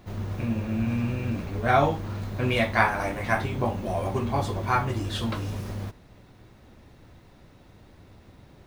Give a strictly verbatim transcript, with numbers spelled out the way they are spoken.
อืมแล้วมันมีอาการอะไรไหมครับที่บ่งบอกว่าคุณพ่อสุขภาพไม่ดีช่วงนี้